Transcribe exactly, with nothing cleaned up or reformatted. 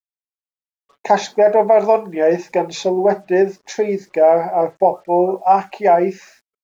Casgliad o farddoniaeth gan sylwedydd, treiddgar ar bobl ac iaith.